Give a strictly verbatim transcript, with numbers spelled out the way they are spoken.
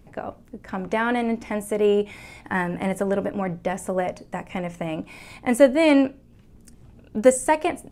Go. Come down in intensity, um, and it's a little bit more desolate, that kind of thing. And so then the second